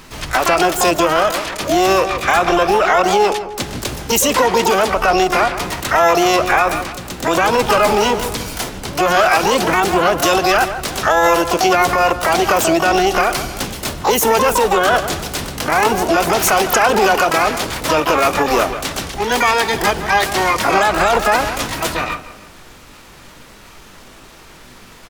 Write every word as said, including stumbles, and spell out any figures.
अचानक से जो है ये आग लगी और ये किसी को भी जो है पता नहीं था और ये आग बुझाने क्रम ही जो है अधिक धान जो है जल गया और चूँकि यहाँ पर पानी का सुविधा नहीं था इस वजह से जो है धान लगभग साढ़े चार बीघा का धान जलकर राख हो गया। पुण्य बाबा के घर था? हमारा घर था। अच्छा।